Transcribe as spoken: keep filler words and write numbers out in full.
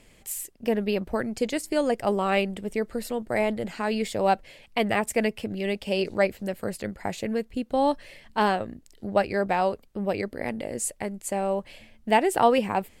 It's going to be important to just feel like aligned with your personal brand and how you show up. And that's going to communicate right from the first impression with people, um, what you're about and what your brand is. And so that is all we have